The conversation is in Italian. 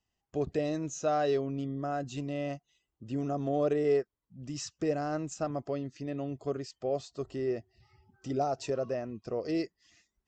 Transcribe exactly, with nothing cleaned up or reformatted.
potenza e un'immagine di un amore di speranza, ma poi infine non corrisposto, che ti lacera dentro. E